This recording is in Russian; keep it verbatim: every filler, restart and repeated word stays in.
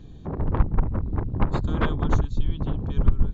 история большой семьи день первый